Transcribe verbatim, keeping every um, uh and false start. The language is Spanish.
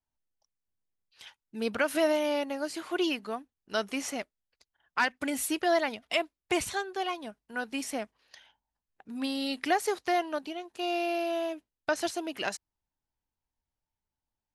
Mi profe de negocio jurídico nos dice al principio del año, empezando el año, nos dice, mi clase ustedes no tienen que pasarse mi clase.